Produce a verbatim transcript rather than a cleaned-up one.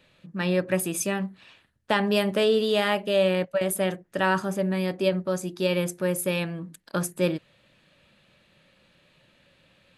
mayor precisión. También te diría que puede ser trabajos en medio tiempo si quieres, pues em, hostel